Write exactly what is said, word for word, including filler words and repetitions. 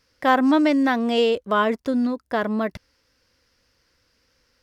കർമ്മമെന്നങ്ങയെ വാഴ്ത്തുന്നു കർമ്മഠ